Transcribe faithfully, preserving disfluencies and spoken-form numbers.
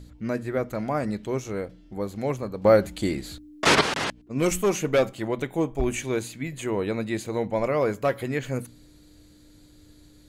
на девятое мая они тоже, возможно, добавят кейс. Ну что ж, ребятки, вот такое вот получилось видео. Я надеюсь, оно вам понравилось. Да, конечно...